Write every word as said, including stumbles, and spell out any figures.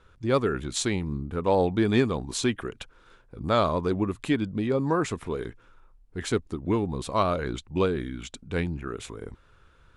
The others, it seemed, had all been in on the secret, and now they would have kidded me unmercifully, except that Wilma's eyes blazed dangerously.